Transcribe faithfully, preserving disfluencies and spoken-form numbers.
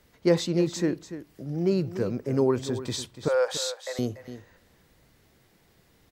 Yes, you need to knead them in order to disperse any